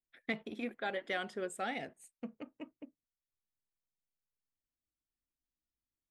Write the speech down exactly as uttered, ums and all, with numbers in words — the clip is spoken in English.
You've got it down to a science.